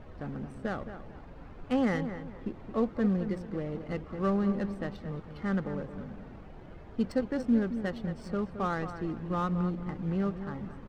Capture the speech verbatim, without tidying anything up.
done himself, and he openly displayed a growing obsession with cannibalism. He took this new obsession so far as to eat raw meat at mealtimes,